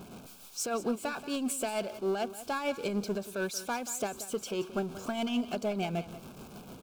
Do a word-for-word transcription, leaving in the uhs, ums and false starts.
So with that being said, let's dive into the first five steps to take when planning a dynamic